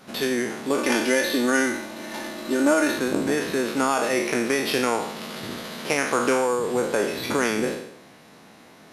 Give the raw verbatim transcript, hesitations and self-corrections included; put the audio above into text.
to look in the dressing room, you'll notice that this is not a conventional camper door with a screen.